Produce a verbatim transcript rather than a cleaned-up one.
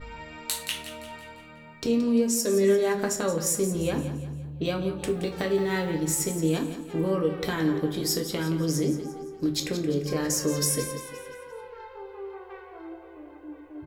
Ttiimu y'essomero lya Kasawo Senior yabutudde Kalinaabiri Senior ggoolo ttaano ku kiiso kya Mbuzi mu kitundu ekyasoose.